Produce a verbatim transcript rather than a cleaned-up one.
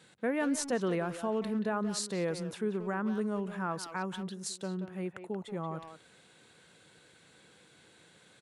Very unsteadily I followed him down the stairs and through the rambling old house out into the stone-paved courtyard.